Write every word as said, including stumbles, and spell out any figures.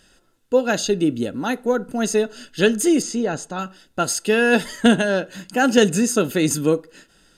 pour acheter des billets. mike ward point c a. Je le dis ici à cette heure parce que quand je le dis sur Facebook,